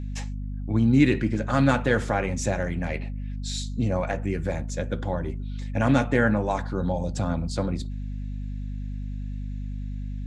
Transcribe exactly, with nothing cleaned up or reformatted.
We need it because I'm not there Friday and Saturday night, you know, at the events, at the party. And I'm not there in the locker room all the time when somebody's